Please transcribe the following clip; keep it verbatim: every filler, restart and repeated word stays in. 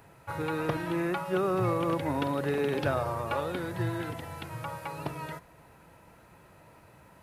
जो मोरे लाज